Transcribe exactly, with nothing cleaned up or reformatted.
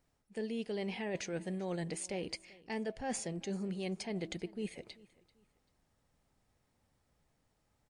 the legal inheritor of the Norland estate, and the person to whom he intended to bequeath it.